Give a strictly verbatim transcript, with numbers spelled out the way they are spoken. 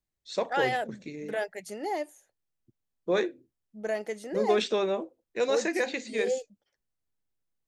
Só Ah, é pode, a porque. Branca de Neve. Foi? Branca de Não Neve. gostou, não? Eu não sei que achei esse, Odiei. esse.